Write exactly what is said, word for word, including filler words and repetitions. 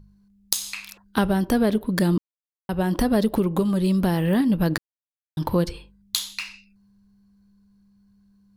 Abantu abari kugamba abantu abari ku rugo muri mbarra nibagamba nkore.